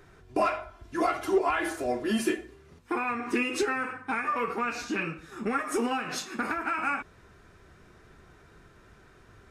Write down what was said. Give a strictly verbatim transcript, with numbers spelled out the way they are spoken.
But you have two eyes for a reason. Um, teacher, I have a question. When's lunch?